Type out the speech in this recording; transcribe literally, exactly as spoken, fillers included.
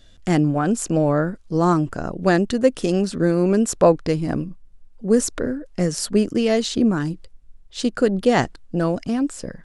And once more Lanka went to the king's room and spoke to him. Whisper as sweetly as she might, she could get no answer.